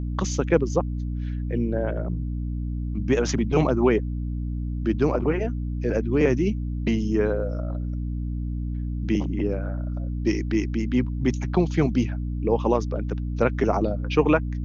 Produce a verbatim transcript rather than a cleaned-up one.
قصه كده بالظبط، ان بس بيدوهم ادويه بيدوهم ادويه الادويه دي بي بي بي بي بيتحكموا فيهم بيها، اللي هو خلاص بقى انت بتركز على شغلك